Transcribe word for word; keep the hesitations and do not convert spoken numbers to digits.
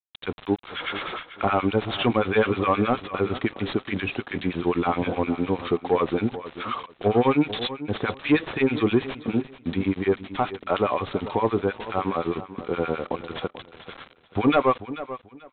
dazu. Ähm, das ist schon mal sehr besonders. Also es gibt nicht so viele Stücke, die so lang und nur für Chor sind. Und es gab vierzehn Solisten, die wir fast alle aus dem Chor besetzt haben. Also äh, und es hat wunderbar, wunderbar, wunderbar.